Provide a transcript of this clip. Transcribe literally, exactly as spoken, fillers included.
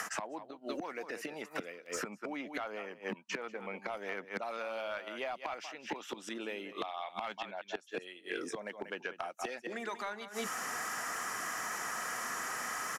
aud urlete sinistre. Sunt pui care cer de mâncare, dar ei apar și în cursul zilei la marginea acestei zone cu vegetație. Unii localnici